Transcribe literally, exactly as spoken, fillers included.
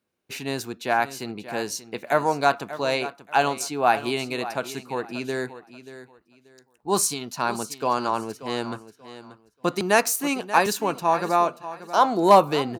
is with Jackson, because if everyone got to play, I don't see why he didn't get to touch the court either. We'll see in time what's going on with him. But the next thing I just want to talk about, I'm loving